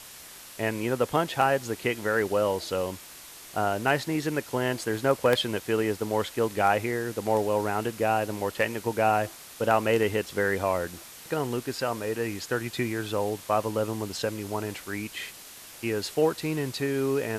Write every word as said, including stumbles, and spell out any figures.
And, you know, the punch hides the kick very well, so uh, nice knees in the clinch. There's no question that Fili is the more skilled guy here, the more well-rounded guy, the more technical guy, but Almeida hits very hard. Looking on Lucas Almeida, he's thirty-two years old, five eleven with a seventy-one inch reach. He is fourteen and two and